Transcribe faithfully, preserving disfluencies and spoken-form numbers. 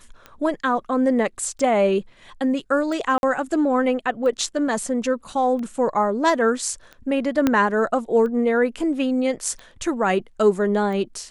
went out on the next day, and the early hour of the morning at which the messenger called for our letters made it a matter of ordinary convenience to write overnight.